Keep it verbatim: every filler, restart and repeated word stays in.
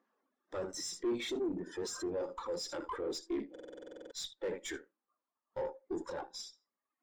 Participation in the festival cuts across a spectrum of class.